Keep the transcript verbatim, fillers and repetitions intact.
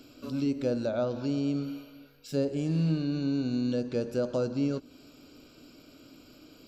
فضلك العظيم فإنك تقدر